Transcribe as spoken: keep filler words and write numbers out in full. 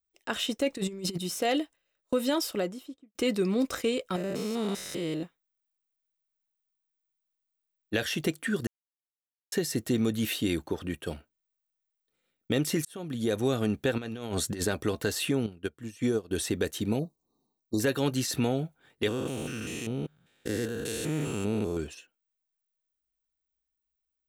architecte du musée du sel, revient sur la difficulté de montrer un monde réel. L'architecture des s'était modifiée au cours du temps. Même s'il semble y avoir une permanence des implantations de plusieurs de ces bâtiments, les agrandissements, les reconstructions sont nombreuses.